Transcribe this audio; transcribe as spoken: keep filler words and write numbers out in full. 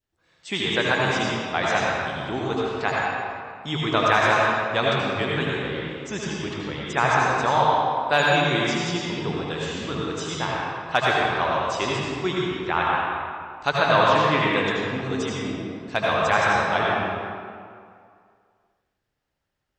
却也在他内心埋下了隐忧和挑战。一回到家乡，杨成原本以为自己会成为家乡的骄傲，但面对亲戚朋友们的询问和期待，他却感到了前所未有的压力。他看到身边人的成功和进步，看到家乡的繁荣。